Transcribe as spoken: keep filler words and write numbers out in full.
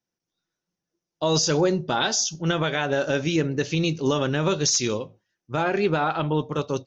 El següent pas, una vegada havíem definit la navegació, va arribar amb el prototip.